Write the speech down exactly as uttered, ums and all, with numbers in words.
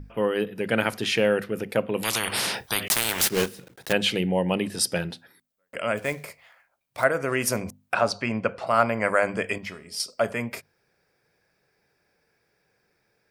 or they're going to have to share it with a couple of other big teams with potentially more money to spend. I think part of the reason has been the planning around the injuries. I think